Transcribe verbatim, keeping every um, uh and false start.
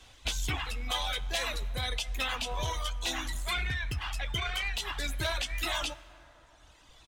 Shooting all day, is that a camera or a ooze? Is that a camera?